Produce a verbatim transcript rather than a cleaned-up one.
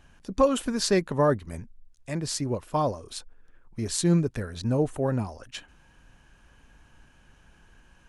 Suppose for the sake of argument, and to see what follows, we assume that there is no foreknowledge.